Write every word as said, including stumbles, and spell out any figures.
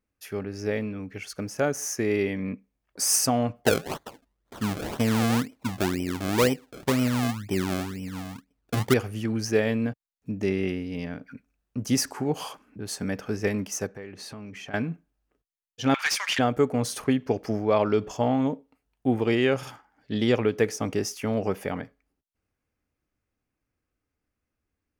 sur le zen ou quelque chose comme ça, c'est, mmh, senteur. Ils font des lettres, des interviews zen, des, heu, discours de ce maître zen qui s'appelle Songshan. J'ai l'impression qu'il est un peu construit pour pouvoir le prendre, ouvrir, lire le texte en question, refermer.